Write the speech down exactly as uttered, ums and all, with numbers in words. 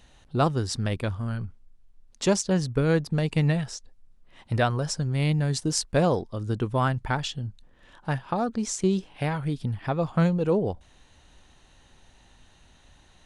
Lovers make a home, just as birds make a nest, and unless a man knows the spell of the divine passion, I hardly see how he can have a home at all.